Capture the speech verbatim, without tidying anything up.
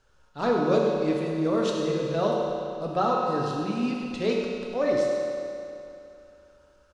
I would, if in your state of health, about as leave take place.